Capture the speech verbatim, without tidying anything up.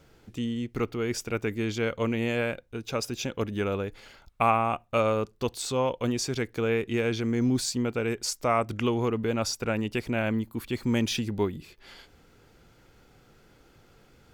tý, pro tu jejich strategii, že oni je částečně oddělili. A uh, to, co oni si řekli, je, že my musíme tady stát dlouhodobě na straně těch nájemníků v těch menších bojích.